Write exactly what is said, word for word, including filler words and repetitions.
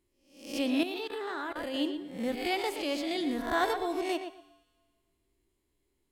ചെന്നൈയിലേക്കുള്ള ആ ട്രെയിൻ നിർത്തേണ്ട സ്റ്റേഷനിൽ നിർത്താതെ പോകുന്നേ.